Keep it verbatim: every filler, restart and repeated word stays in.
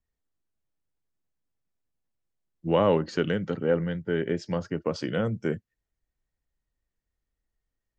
Wow, excelente, realmente es más que fascinante.